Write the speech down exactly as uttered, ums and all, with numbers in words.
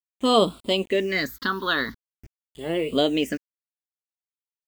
Oh, thank goodness. Tumblr. Yay. Love me some